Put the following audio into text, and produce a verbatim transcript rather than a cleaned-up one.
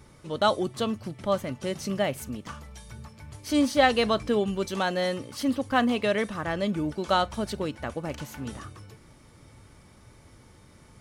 보다 오 점 구 퍼센트 증가했습니다. 신시아게버트 옴부즈만은 신속한 해결을 바라는 요구가 커지고 있다고 밝혔습니다.